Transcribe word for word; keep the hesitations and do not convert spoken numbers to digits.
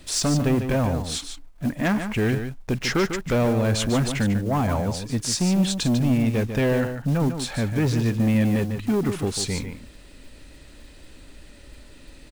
Sunday bells. And after the church bell last western wilds, it seems to me that their notes have visited me amid beautiful scene.